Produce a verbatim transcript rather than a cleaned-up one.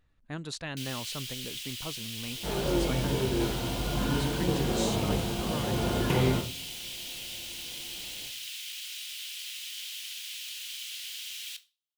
I understand now something that's been puzzling me since I had this crazy snipe cry.